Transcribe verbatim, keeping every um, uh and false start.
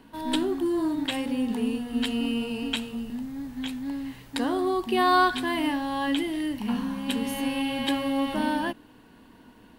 कर ले, कहो क्या ख्याल है।